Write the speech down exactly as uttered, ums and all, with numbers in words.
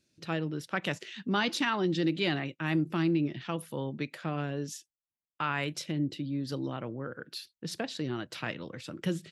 title of this podcast. My challenge, and again, I, I'm finding it helpful because I tend to use a lot of words, especially on a title or something, because